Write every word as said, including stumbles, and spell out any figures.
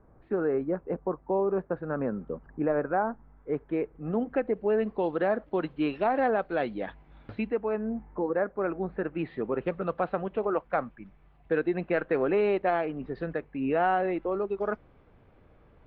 de ellas es por cobro de estacionamiento. Y la verdad es que nunca te pueden cobrar por llegar a la playa. Sí te pueden cobrar por algún servicio. Por ejemplo, nos pasa mucho con los campings, pero tienen que darte boleta, iniciación de actividades y todo lo que corresponde.